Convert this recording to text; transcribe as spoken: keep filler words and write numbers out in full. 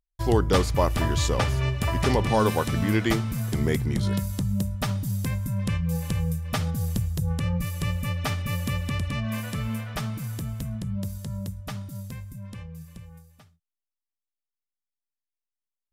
Explore Dubspot for yourself. Become a part of our community and make music.